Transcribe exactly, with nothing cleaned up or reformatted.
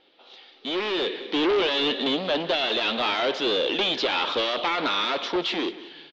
一日，比路人临门的两个儿子利甲和巴拿出去，